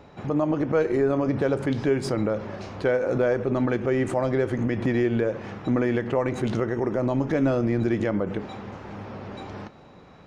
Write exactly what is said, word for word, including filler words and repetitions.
ഇപ്പം നമുക്കിപ്പോൾ നമുക്ക് ചില ഫിൽറ്റേഴ്സ് ഉണ്ട്. അതായത് ഇപ്പം നമ്മളിപ്പോൾ ഈ ഫോണോഗ്രാഫിക് മെറ്റീരിയലിൽ നമ്മൾ ഇലക്ട്രോണിക് ഫിൽറ്ററൊക്കെ കൊടുക്കാൻ നമുക്ക് തന്നെ അത് നിയന്ത്രിക്കാൻ പറ്റും.